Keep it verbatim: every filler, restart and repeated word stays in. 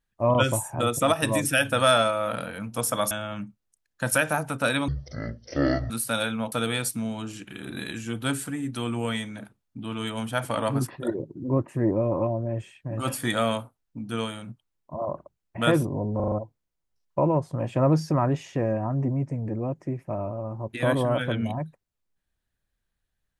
اه بس صح، صلاح الدين ألفين وسبعة عشر. ساعتها بقى انتصر على، كان ساعتها حتى تقريبا المغلبية اسمه ج- جودفري دولوين دولوين، هو مش عارف اقراها صدق. جودفري جودفري اه اه ماشي ماشي. جودفري اه دولوين. اه بس حلو والله. خلاص ماشي، انا بس معلش آه، عندي ميتنج دلوقتي يا باشا فهضطر ولا اقفل يهمك. معاك.